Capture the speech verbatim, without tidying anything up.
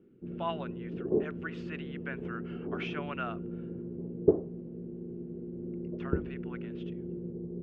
following you through every city you've been through are showing up, turning people against you.